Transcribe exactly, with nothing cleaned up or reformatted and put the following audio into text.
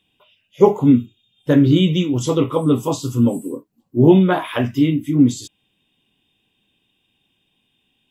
حكم تمهيدي وصدر قبل الفصل في الموضوع، وهم حالتين فيهم استثناء.